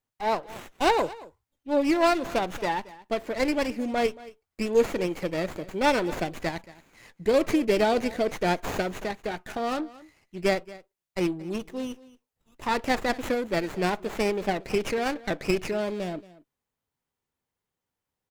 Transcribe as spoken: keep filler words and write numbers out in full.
Oh, oh, well, you're on the Substack, but for anybody who might be listening to this that's not on the Substack, go to dateology coach dot substack dot com. You get a weekly podcast episode that is not the same as our Patreon. Our Patreon um,